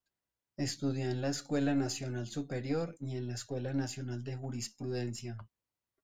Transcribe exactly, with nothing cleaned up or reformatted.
Estudió en la Escuela Nacional Superior y en la Escuela Nacional de Jurisprudencia.